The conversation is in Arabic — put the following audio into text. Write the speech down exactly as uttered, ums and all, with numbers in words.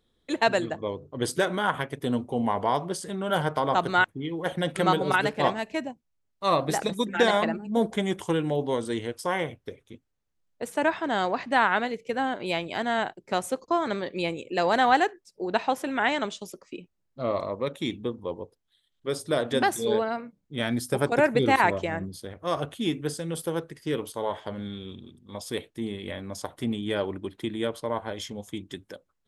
الهبل ده. بالضبط. بس لا ما حكيت انه نكون مع بعض، بس انه نهت علاقتها مع... فيه واحنا نكمل ما هو معنى اصدقاء. كلامها كده. اه بس لقدام ممكن يدخل الموضوع زي هيك. صحيح بتحكي. الصراحة أنا واحدة عملت كده، يعني أنا كثقة أنا يعني لو أنا ولد وده حاصل معايا أنا مش هثق فيه. اه اه اكيد بالضبط. بس لا جد بس و... يعني استفدت القرار كثير بتاعك يعني. من النصيحة. اه اكيد، بس انه استفدت كثير بصراحة من نصيحتي، يعني نصحتيني اياه واللي قلتي لي اياه، بصراحة اشي مفيد جدا.